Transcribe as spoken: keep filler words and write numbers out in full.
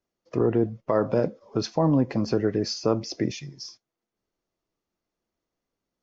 Throated barbet was formerly considered a subspecies.